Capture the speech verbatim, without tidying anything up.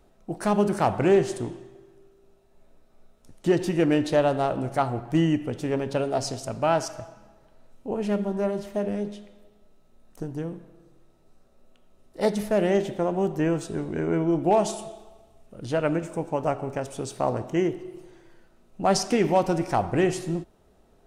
O Cabo do Cabresto, que antigamente era na, no carro-pipa, antigamente era na cesta básica, hoje a bandeira é diferente, entendeu? É diferente, pelo amor de Deus. Eu, eu, eu gosto, geralmente, de concordar com o que as pessoas falam aqui, mas quem vota de Cabresto,